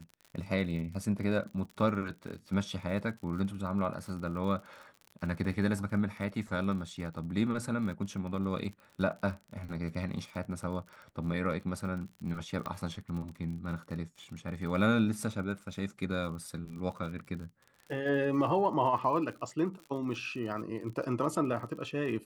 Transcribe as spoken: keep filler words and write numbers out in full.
الحالي. يعني حاسس انت كده مضطر ت- تمشي حياتك، واللي انتوا بتتعاملوا على الاساس ده اللي هو انا كده كده لازم اكمل حياتي فيلا نمشيها. طب ليه مثلا ما يكونش الموضوع اللي هو ايه، لا احنا كده كده هنعيش حياتنا سوا، طب ما ايه رايك مثلا نمشيها باحسن شكل ممكن، ما نختلفش مش عارف ايه، ولا انا لسه شباب فشايف كده بس الواقع غير كده؟ آه، ما هو ما هو هقول لك، اصل انت لو مش يعني إيه، انت انت مثلا لو هتبقى شايف